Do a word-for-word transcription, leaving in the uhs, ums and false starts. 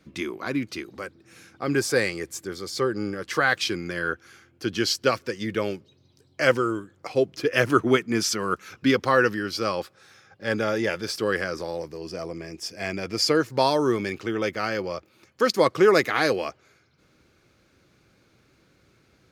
do. I do too. But I'm just saying it's there's a certain attraction there to just stuff that you don't ever hope to ever witness or be a part of yourself. And uh, yeah, this story has all of those elements. And uh, the Surf Ballroom in Clear Lake, Iowa. First of all, Clear Lake, Iowa.